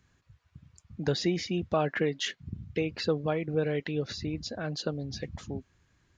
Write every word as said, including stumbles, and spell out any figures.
The C C partridge takes a wide variety of seeds and some insect food.